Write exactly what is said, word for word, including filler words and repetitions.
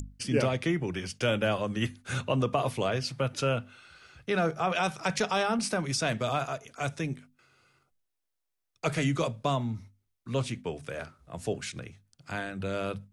the entire yeah. keyboard is turned out on the on the butterflies. But uh, you know, I, I I understand what you're saying, but I I, I think okay, you've got a bum Logic board there, unfortunately, and uh,